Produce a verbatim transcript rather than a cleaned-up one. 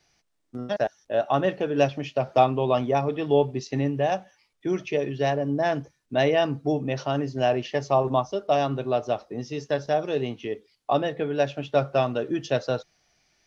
Amerika Birləşmiş Ştatlarında olan Yahudi lobbisinin də Türkiyə üzərindən müəyyən bu mexanizmləri işə salması dayandırılacaqdır. Siz təsəvvür edin ki, Amerika Birləşmiş Ştatlarında üç əsas